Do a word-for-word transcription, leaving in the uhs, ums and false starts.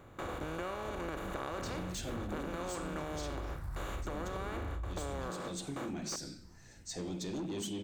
설교 말씀. 세 번째는 예수님